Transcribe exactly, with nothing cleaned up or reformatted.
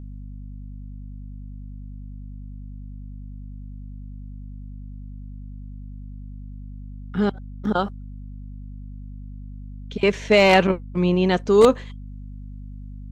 Aham. Que ferro, menina, tu